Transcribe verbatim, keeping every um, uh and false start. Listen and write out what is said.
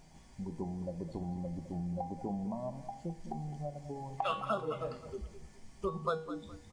Gutom na gutom na gutom na gutom, ma'am. Check mo na buhay.